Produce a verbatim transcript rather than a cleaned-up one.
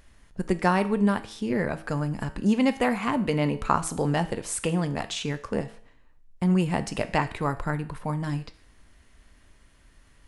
But the guide would not hear of going up, even if there had been any possible method of scaling that sheer cliff, and we had to get back to our party before night.